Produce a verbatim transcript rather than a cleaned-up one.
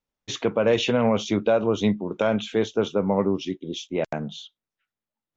És que apareixen en la ciutat les importants festes de moros i cristians.